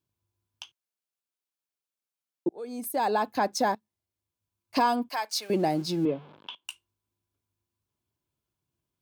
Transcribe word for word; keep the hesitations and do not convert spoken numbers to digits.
onye isi ala kacha ka nká chịrị Naịjirịa.